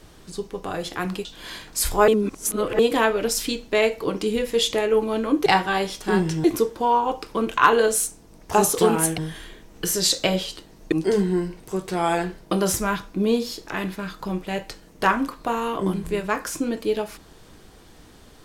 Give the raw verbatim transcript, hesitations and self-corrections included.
super bei euch angekommen. Es freut mich mega über das Feedback und die Hilfestellungen und erreicht hat. Mhm. Den Support und alles, was brutal. uns... Es ist echt... Mhm, brutal. Und das macht mich einfach komplett dankbar mhm. und wir wachsen mit jeder